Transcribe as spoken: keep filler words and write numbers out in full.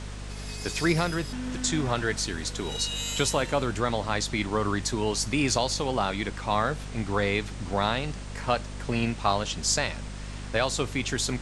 The three hundred, the two hundred series tools. Just like other Dremel high-speed rotary tools, these also allow you to carve, engrave, grind, cut, clean, polish, and sand. They also feature some